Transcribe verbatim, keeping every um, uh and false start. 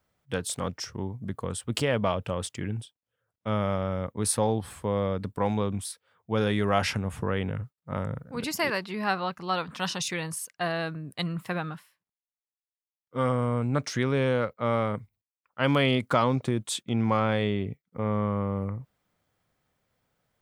That's not true because we care about our students. Uh, we solve uh, the problems whether you're Russian or foreigner. Uh, Would you say that you have like a lot of international students um, in F E B M F? Uh, not really. Uh, I may count it in my uh,